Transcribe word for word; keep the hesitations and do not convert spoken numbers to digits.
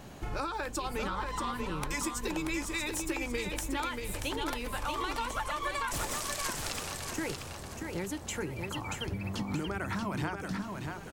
Ah, it's on me. Not it's on, on me. You. Is it stinging me? Is it it's stinging me? It's not stinging you, but oh my gosh, what's over there? What's over there? Tree. Tree. There's a tree. There's a tree. No matter how it happened.